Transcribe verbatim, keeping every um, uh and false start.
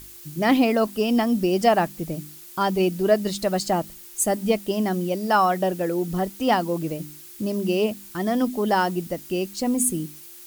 ಇದ್ನ ಹೇಳೋಕೆ ನಂಗ್ ಬೇಜಾರಾಗ್ತಿದೆ, ಆದ್ರೆ ದುರದೃಷ್ಟವಶಾತ್ ಸದ್ಯಕ್ಕೆ ನಮ್ ಎಲ್ಲ ಆರ್ಡರ್‌ಗಳು ಭರ್ತಿ ಆಗೋಗಿವೆ. ನಿಮ್ಗೆ ಅನನುಕೂಲ ಆಗಿದ್ದಕ್ಕೆ ಕ್ಷಮಿಸಿ.